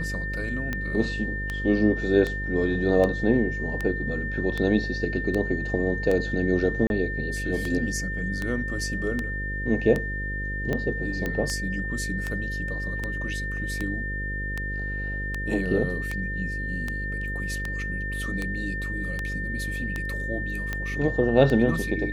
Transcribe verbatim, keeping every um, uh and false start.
C'est en Thaïlande. euh. Aussi, parce que je faisais, il aurait dû en avoir des tsunamis, mais je me rappelle que bah, le plus gros tsunami c'était il y a quelques temps qu'il y avait tremblement de terre et de tsunami au Japon, il y a, il y a Ce plusieurs film, dizaines. il s'appelle The Impossible. Ok, non, ça peut être Et euh, sympa. c'est du coup, c'est une famille qui part en vacances. Du coup, je sais plus c'est où. Et Ok, euh, au final, ils, ils- bah, du coup, ils se mangent le tsunami et tout dans la piscine. Non, mais ce film, il est trop bien, non, franchement. franchement, là c'est Mais bien non, tout ce que c'est t'as